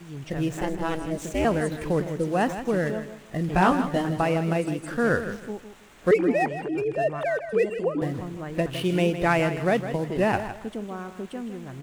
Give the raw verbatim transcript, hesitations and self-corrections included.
He sent on his sailors towards the westward, and bound them by a mighty curse, bringing the woman, that she may die a dreadful death.